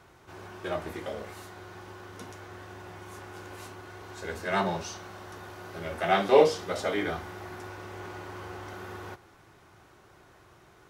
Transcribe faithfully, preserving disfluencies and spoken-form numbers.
del amplificador. Seleccionamos en el canal dos la salida.